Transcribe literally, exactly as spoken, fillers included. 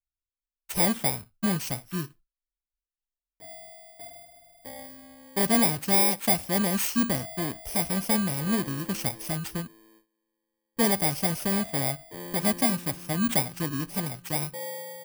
采访孟小玉。我的老家在河南西北部太行山南麓的一个小山村。为了改善生活，我和丈夫很早就离开老家，